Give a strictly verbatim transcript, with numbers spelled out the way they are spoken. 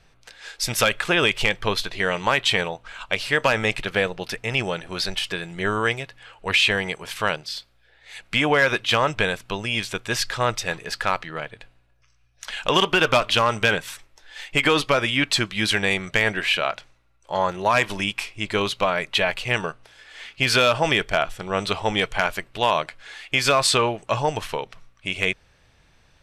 Since I clearly can't post it here on my channel, I hereby make it available to anyone who is interested in mirroring it or sharing it with friends. Be aware that John Benneth believes that this content is copyrighted. A little bit about John Benneth. He goes by the YouTube username Bandershot. On LiveLeak, he goes by Jack Hammer. He's a homeopath and runs a homeopathic blog. He's also a homophobe. He hates